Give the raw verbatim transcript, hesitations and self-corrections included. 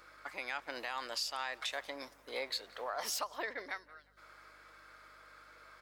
Walking up and down the side, checking the exit door. That's all I remember.